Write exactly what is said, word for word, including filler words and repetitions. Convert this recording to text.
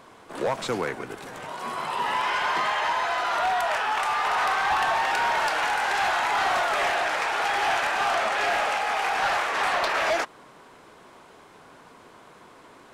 walks away with it.